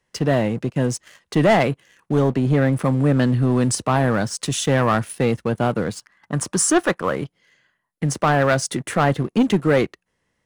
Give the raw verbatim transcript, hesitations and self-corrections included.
today, because today we'll be hearing from women who inspire us to share our faith with others, and specifically inspire us to try to integrate